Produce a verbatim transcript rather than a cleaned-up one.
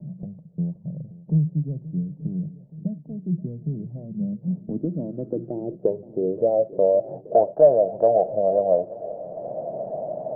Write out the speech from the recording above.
风说好了，故事就结束了。那故事结束以后呢，我就想要跟大家总结一下说，我个人跟我朋友认为